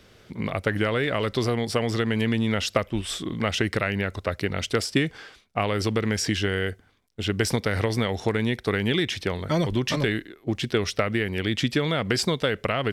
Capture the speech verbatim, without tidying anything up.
a tak ďalej, ale to samozrejme nemení na štatus našej krajiny ako také, našťastie, ale zoberme si, že, že besnota je hrozné ochorenie, ktoré je neliečiteľné. Ano, Od určitej, určitého štádia je neliečiteľné a besnota je práve